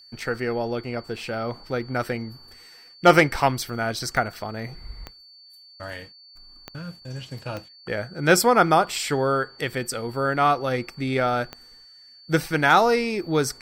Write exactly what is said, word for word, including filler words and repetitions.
trivia while looking up the show. Like nothing, nothing comes from that. It's just kind of funny. Right. That's an interesting touch. Yeah, and this one I'm not sure if it's over or not. Like the uh, the finale was